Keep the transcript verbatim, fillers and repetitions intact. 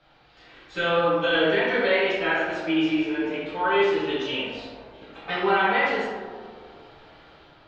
So the Dendrobates, that's the species, and then Tinctorius is the genus. And what I mentioned